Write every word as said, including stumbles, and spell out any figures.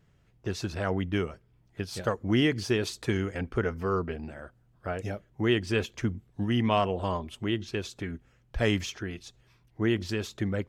This is how we do it. It's yep. start, we exist to, and put a verb in there, right? Yep. We exist to remodel homes. We exist to pave streets. We exist to make